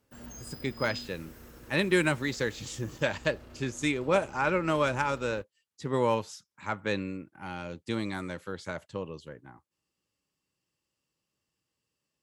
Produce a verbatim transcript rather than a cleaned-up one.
That's a good question. I didn't do enough research into that to see what I don't know what how the Timberwolves have been uh, doing on their first half totals right now.